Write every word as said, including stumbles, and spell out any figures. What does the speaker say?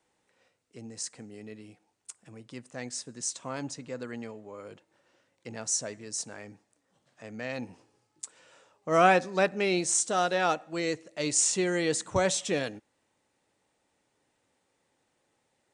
in this community. And we give thanks for this time together in your word, in our Saviour's name. Amen. All right, let me start out with a serious question.